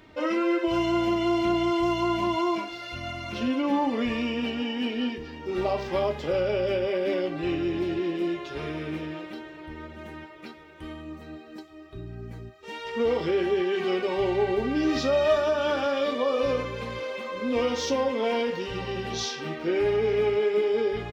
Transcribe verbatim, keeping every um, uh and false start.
Di lui la fraternité. Pleurer de nos misères ne saurait dissiper